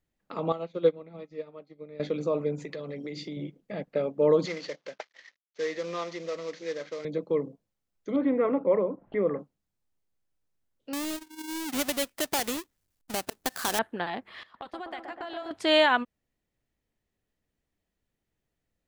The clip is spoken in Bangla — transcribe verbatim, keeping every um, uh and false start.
আমার আসলে মনে হয় যে আমার জীবনে আসলে solvency টা অনেক বেশি একটা বড় জিনিস একটা। তো এইজন্য আমি চিন্তা ভাবনা করছি যে ব্যবসা-বাণিজ্য করব। তুমিও চিন্তা ভাবনা করো, কি বলো? উম ভেবে দেখতে পারি, ব্যাপারটা খারাপ নয়। অথবা দেখা গেল যে